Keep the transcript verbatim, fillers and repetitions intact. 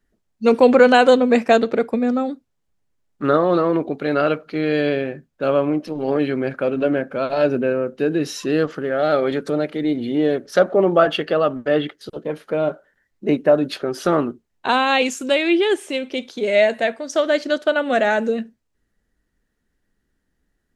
Não comprou nada no mercado pra comer, não? Não, não, não comprei nada porque tava muito longe o mercado da minha casa, daí eu até descer, eu falei, ah, hoje eu tô naquele dia. Sabe quando bate aquela bad que tu só quer ficar deitado descansando? Ah, isso daí eu já sei o que que é. Tá com saudade da tua namorada.